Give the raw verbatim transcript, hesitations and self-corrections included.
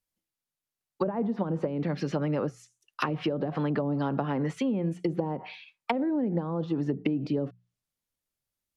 what I just want to say in terms of something that was, I feel, definitely going on behind the scenes is that everyone acknowledged it was a big deal.